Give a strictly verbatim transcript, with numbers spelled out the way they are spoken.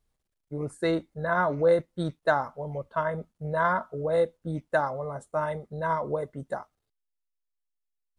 You will say nawepita. One more time. Nawepita. One last time. Nawepita.